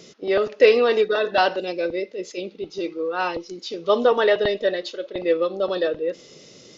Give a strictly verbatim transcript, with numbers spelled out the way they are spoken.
E eu tenho ali guardado na gaveta e sempre digo, ah, gente, vamos dar uma olhada na internet para aprender, vamos dar uma olhada.